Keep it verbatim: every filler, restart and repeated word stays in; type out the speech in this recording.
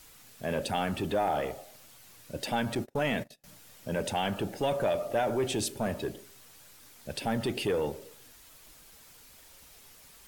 and a time to die, a time to plant, and a time to pluck up that which is planted, a time to kill,